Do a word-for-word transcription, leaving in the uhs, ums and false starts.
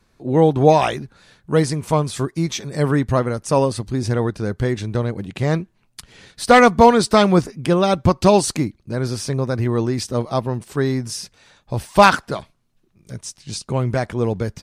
worldwide, raising funds for each and every private Hatzalah. So please head over to their page and donate what you can. Startup bonus time with Gilad Potolsky. That is a single that he released of Avram Fried's Hofachta. That's just going back a little bit.